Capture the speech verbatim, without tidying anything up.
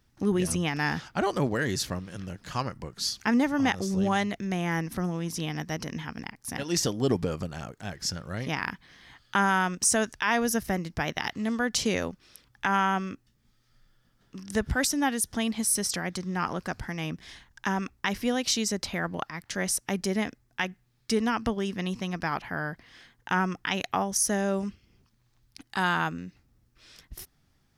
Louisiana. Yeah. I don't know where he's from in the comic books. I've never honestly. met one man from Louisiana that didn't have an accent. At least a little bit of an accent, right? Yeah. Um, so I was offended by that. Number two, um, the person that is playing his sister, I did not look up her name. Um, I feel like she's a terrible actress. I didn't, I did not believe anything about her. Um, I also, um,